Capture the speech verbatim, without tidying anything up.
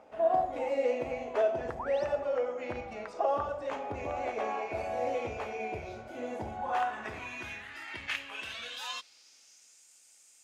Okay, but this memory keeps haunting me. She gives me what I need.